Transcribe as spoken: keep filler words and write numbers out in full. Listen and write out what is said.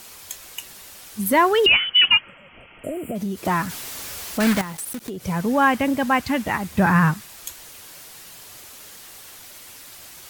Zawiya ɗan ɗariƙa wanda suke taruwa don gabatar da addu'a.